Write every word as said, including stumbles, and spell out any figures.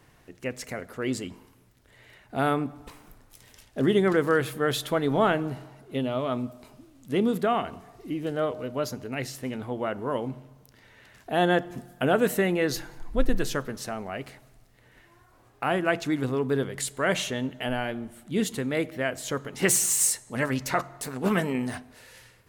it gets kind of crazy. Um, and reading over to verse, verse twenty-one, you know, um, they moved on, even though it wasn't the nicest thing in the whole wide world. And uh, another thing is, what did the serpent sound like? I like to read with a little bit of expression, and I'm used to make that serpent hiss whenever he talked to the woman.